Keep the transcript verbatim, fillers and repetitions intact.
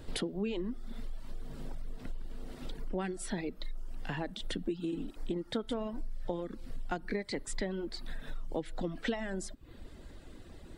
to win, one side had to be in total or a great extent of compliance.